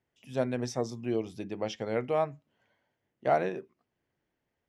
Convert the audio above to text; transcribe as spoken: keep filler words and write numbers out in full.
düzenlemesi hazırlıyoruz dedi Başkan Erdoğan. Yani